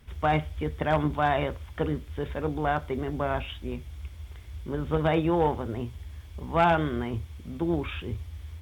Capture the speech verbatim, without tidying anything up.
в пасти трамвая скрыт циферблатами башни. Мы завоеваны, ванны, души,